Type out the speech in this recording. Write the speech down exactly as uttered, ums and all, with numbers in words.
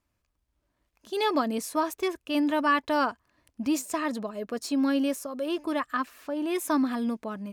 किनभने स्वास्थ्य केन्द्रबाट डिस्चार्ज भएपछि मैले सबै कुरा आफैले सम्हाल्नुपर्ने थियो।